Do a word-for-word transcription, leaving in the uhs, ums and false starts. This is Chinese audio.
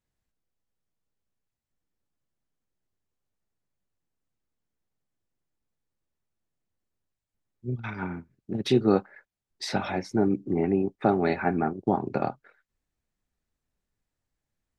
哇，那这个小孩子的年龄范围还蛮广的。